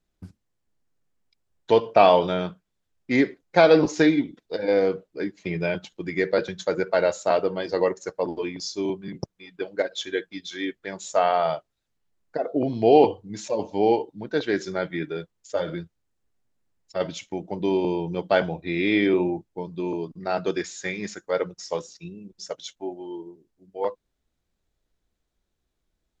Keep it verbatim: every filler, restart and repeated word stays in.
Total, né? E, cara, eu não sei, é, enfim, né? Tipo, liguei pra gente fazer palhaçada, mas agora que você falou isso, me, me deu um gatilho aqui de pensar. Cara, o humor me salvou muitas vezes na vida, sabe? Sabe, tipo, quando meu pai morreu, quando na adolescência, que eu era muito sozinho, sabe? Tipo, o humor